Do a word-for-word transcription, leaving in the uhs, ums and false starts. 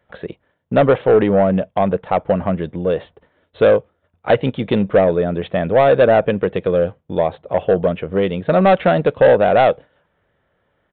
number forty-one on the top one hundred list. So I think you can probably understand why that app in particular lost a whole bunch of ratings. And I'm not trying to call that out.